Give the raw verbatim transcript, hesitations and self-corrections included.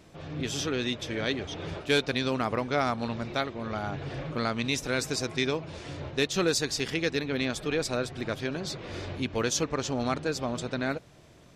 Y eso se lo he dicho yo a ellos. Yo he tenido una bronca monumental con la, con la ministra en este sentido. De hecho, les exigí que tienen que venir a Asturias a dar explicaciones y por eso el próximo martes vamos a tener